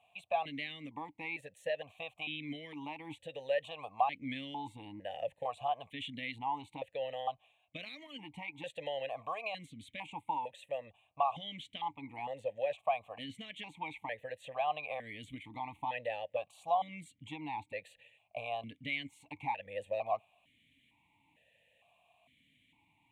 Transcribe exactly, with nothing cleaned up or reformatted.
Eastbound and down, the birthdays at seven fifty, more letters to the legend with Mike Mills, and uh, of course hunting and fishing days and all this stuff going on. But I wanted to take just a moment and bring in some special folks from my home stomping grounds of West Frankfort. And it's not just West Frankfort, it's surrounding areas, which we're going to find out, but Sloan's Gymnastics and Dance Academy is what I'm going to